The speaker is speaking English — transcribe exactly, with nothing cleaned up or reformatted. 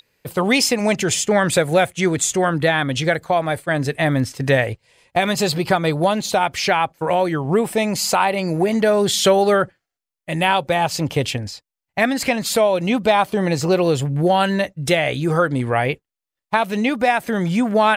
If the recent winter storms have left you with storm damage, you got to call my friends at Emmons today. Emmons has become a one-stop shop for all your roofing, siding, windows, solar, and now baths and kitchens. Emmons can install a new bathroom in as little as one day. You heard me right. Have the new bathroom you want